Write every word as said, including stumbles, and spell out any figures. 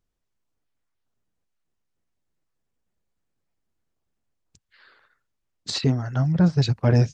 Si me nombras, desaparezco.